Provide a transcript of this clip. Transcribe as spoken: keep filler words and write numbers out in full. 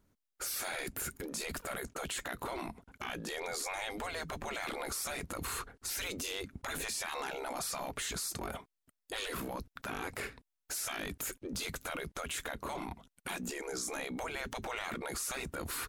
Сайт дикторы точка ком – один из наиболее популярных сайтов среди профессионального сообщества. Или вот так. Сайт дикторы точка ком – один из наиболее популярных сайтов